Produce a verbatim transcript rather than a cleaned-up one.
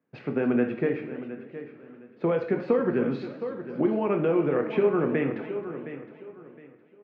for them in education. So as conservatives, we want to know that our children are being taught